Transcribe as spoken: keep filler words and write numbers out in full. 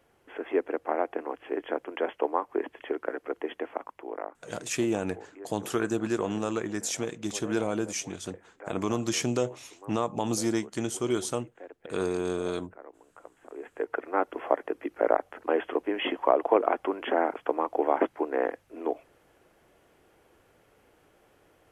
să fie preparate în oțet și atunci stomacul este cel care plătește factura. Şey yani kontrol edebilir, onlarla iletişime geçebilir hale düşünüyorsun. Yani bunun dışında ne yapmamız gerektiğini soruyorsan ee... este cârnatul foarte piperat. Mai stropim și cu alcool, atunci stomacul va spune nu.